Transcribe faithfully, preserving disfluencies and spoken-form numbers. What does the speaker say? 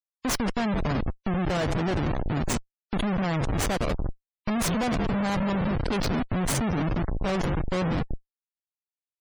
This was one point in regard to living expense, which was now to be settled, and Mister Bentley had not had an implication in the season and proposed the third